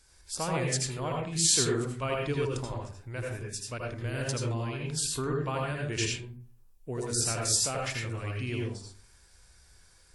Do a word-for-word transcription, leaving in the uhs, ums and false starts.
Science cannot be served by dilettante methods, but demands a mind spurred by ambition or the satisfaction of ideals.